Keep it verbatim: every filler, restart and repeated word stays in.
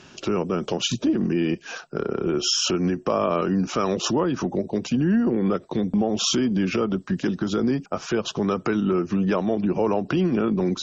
d'intensité, mais euh, ce n'est pas une fin en soi, il faut qu'on continue. On a commencé déjà depuis quelques années à faire ce qu'on appelle vulgairement du roll-amping, hein, donc